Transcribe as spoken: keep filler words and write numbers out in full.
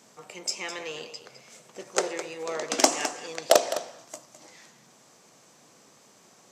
contaminate the glitter you already have in here.